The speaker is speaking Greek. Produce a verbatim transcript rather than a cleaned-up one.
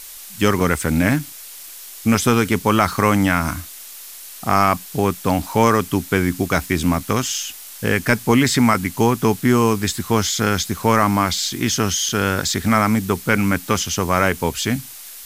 Γιώργο Ρεφενέ, γνωστό εδώ και πολλά χρόνια από τον χώρο του παιδικού καθίσματος. Ε, κάτι πολύ σημαντικό, το οποίο δυστυχώς στη χώρα μας ίσως συχνά να μην το παίρνουμε τόσο σοβαρά υπόψη.